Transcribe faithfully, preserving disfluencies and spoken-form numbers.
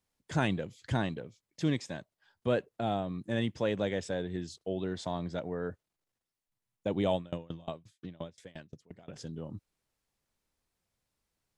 kind of, kind of to an extent. But um, and then he played, like I said, his older songs that were that we all know and love. You know, as fans, that's what got us into him.